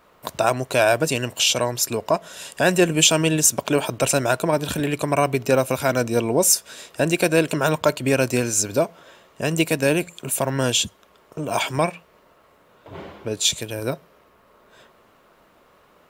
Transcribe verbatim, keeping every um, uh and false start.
قطع مكعبات يعني مقشره ومسلوقه. عندي البيشاميل اللي سبق لي وحضرتها معكم، غادي نخلي لكم الرابط ديالها في الخانه ديال الوصف. عندي كذلك معلقه كبيره ديال الزبده. عندي كذلك الفرماج الاحمر بهذا الشكل هذا.